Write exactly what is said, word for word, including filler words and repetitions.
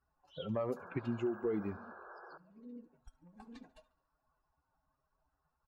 At the moment, the pigeons are all breeding.